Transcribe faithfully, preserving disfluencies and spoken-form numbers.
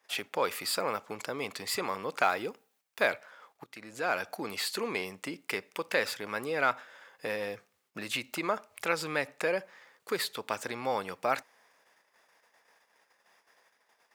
Ci poi fissare un appuntamento insieme a un notaio per utilizzare alcuni strumenti che potessero in maniera eh, legittima trasmettere questo patrimonio part-